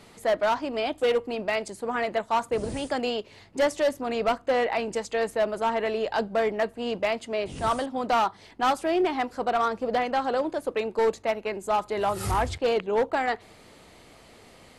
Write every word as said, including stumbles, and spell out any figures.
सरबराही में टे रुकनी बेंच सुभाणे दरख़्वास्त ॿुधणी कंदी। जस्टिस मुनीब अख्तर ऐं जस्टिस मुज़ाहिर अली अकबर नक़वी बेंच में शामिल हूंदा। नाज़रीन, अहम ख़बर खे ॿुधाईंदा हलूं त सुप्रीम कोर्ट तहरीक इंसाफ़ जे लॉन्ग मार्च खे रोकण